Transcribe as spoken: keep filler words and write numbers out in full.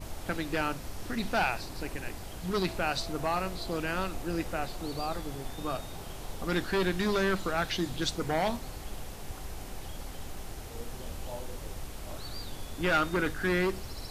coming down pretty fast. It's like a really fast to the bottom, slow down, really fast to the bottom, and then come up. I'm going to create a new layer for actually just the ball. Yeah, I'm going to create